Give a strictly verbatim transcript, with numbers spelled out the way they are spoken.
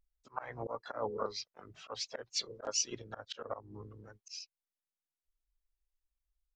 The mine worker was entrusted to oversee the natural monuments.